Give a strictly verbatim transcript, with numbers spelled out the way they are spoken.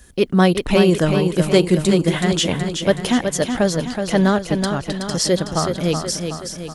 It might pay, though, if they could do the hatching, but cats at present cannot be taught to sit upon eggs.